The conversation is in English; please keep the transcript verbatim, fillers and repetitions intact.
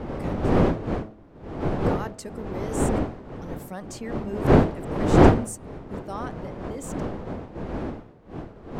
God took a risk on a frontier movement of Christians who thought that this